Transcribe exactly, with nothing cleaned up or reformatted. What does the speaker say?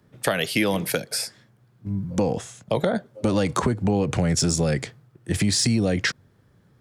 Trying to heal and fix. Both. Okay. But like quick bullet points is like if you see like